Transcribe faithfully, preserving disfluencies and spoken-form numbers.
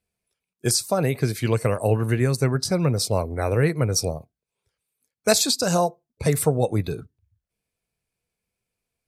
It's funny because if you look at our older videos, they were ten minutes long. Now they're eight minutes long. That's just to help pay for what we do.